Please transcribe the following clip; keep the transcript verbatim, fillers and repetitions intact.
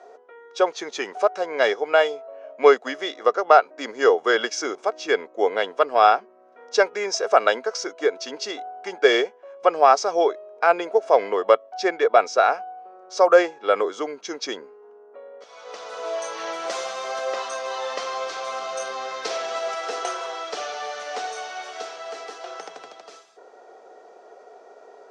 Trong chương trình phát thanh ngày hôm nay, mời quý vị và các bạn tìm hiểu về lịch sử phát triển của ngành văn hóa. Trang tin sẽ phản ánh các sự kiện chính trị, kinh tế, văn hóa xã hội, an ninh quốc phòng nổi bật trên địa bàn xã. Sau đây là nội dung chương trình.